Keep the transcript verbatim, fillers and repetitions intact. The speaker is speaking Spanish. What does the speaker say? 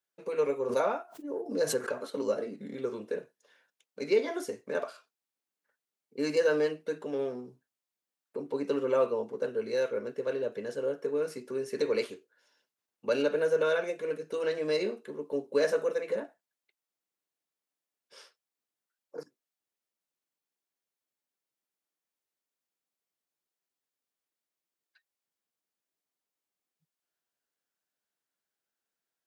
después lo recordaba, yo me acercaba a saludar y, y lo tontera. Hoy día ya no sé, me da paja. Y hoy día también estoy como un poquito al otro lado, como puta, en realidad realmente vale la pena saludar a este weón si estuve en siete colegios. ¿Vale la pena saludar a alguien con el que estuve un año y medio, que con cueva se acuerda de mi cara?